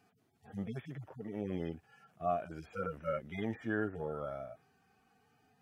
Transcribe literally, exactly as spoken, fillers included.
Some basic equipment you'll need uh, is a set of uh, game shears or uh,